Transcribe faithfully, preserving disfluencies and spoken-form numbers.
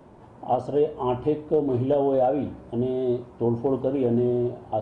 આશરે આઠેક મહિલાઓએ આવી અને તોડફોડ કરી અને